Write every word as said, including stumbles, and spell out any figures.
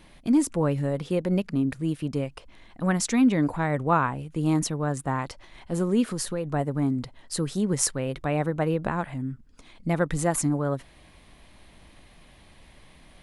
In his boyhood, he had been nicknamed Leafy Dick, and when a stranger inquired why, the answer was that, as a leaf was swayed by the wind, so he was swayed by everybody about him, never possessing a will of